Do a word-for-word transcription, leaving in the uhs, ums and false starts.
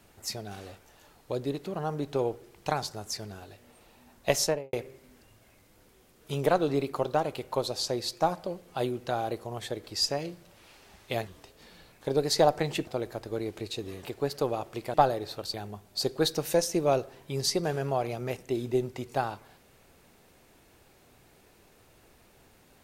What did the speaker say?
nazionale o addirittura un ambito transnazionale. Essere in grado di ricordare che cosa sei stato aiuta a riconoscere chi sei e anche. Credo che sia la principale delle categorie precedenti, che questo va applicato alle risorse. Se questo festival insieme a memoria mette identità